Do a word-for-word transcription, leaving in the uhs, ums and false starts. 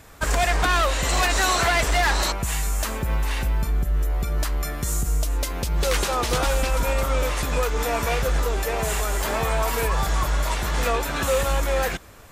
twenty-four, twenty-two right there. Look, man, I mean, really too much of that, man. Just a little gas money, man. I mean, you know, you know what I mean? Like